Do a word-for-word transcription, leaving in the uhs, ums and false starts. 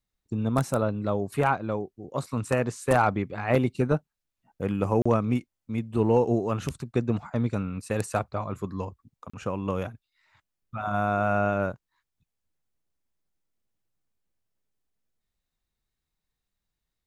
ان مثلا لو في ع- لو اصلا سعر الساعه بيبقى عالي كده، اللي هو مية مية دولار، وانا شفت بجد محامي كان سعر الساعه بتاعه ألف دولار، كان ما شاء الله يعني. ف